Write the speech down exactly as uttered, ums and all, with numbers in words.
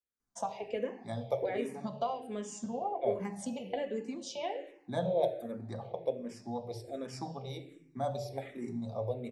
صح كده؟ يعني وعايز تقريبا تحطها في مشروع اه. وهتسيب البلد وتمشي يعني؟ لا لا لا، انا بدي احط المشروع، بس انا شغلي ما بسمح لي اني اضلني